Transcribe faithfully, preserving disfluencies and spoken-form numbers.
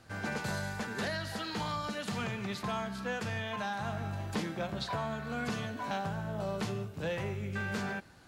Lesson one is when you start stepping out, you gotta start learning how to pay.